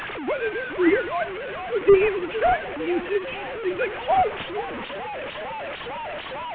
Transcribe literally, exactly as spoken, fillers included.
He's like, oh!